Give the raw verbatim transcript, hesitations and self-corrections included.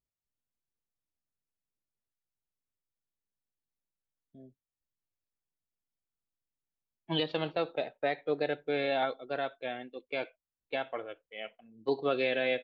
हम्म। जैसे मतलब फैक्ट वगैरह पे आ- अगर आप कहें तो क्या क्या पढ़ सकते हैं अपन, बुक वगैरह या